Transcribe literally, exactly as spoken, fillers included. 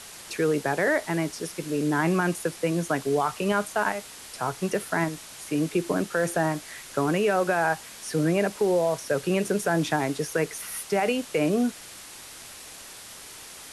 truly better. And it's just going to be nine months of things like walking outside, talking to friends, seeing people in person, going to yoga, swimming in a pool, soaking in some sunshine, just like steady things